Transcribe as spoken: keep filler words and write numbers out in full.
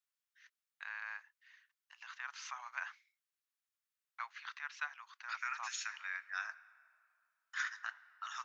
آآ الاختيارات الصعبة بقى، أو في اختيار سهل واختيارات الاختيارات صعبة؟ السهلة يعني ع أنا